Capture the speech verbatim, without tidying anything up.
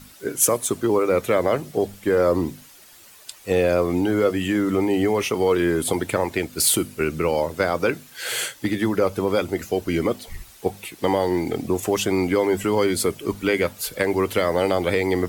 Sats upp i år där jag tränar och eh, eh, nu över jul och nyår så var det ju som bekant inte superbra väder, vilket gjorde att det var väldigt mycket folk på gymmet. Och när man då får sin, jag och min fru har ju så ett upplägg att en går och tränar, den andra hänger med